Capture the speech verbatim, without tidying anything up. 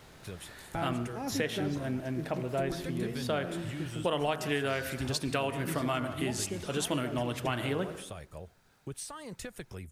Um, session and, and a couple of days for you. So what I'd like to do, though, if you can just indulge me for a moment, is I just want to acknowledge Wayne Healy. With scientifically